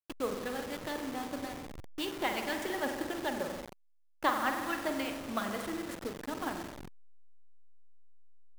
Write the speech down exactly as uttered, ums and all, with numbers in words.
ഗോത്രവർഗക്കാരുണ്ടാക്കുന്ന ഈ കരകൗശല വസ്തുക്കൾ കണ്ടോ? കാണുമ്പോൾ തന്നെ മനസ്സിന് സുഖമാണ്.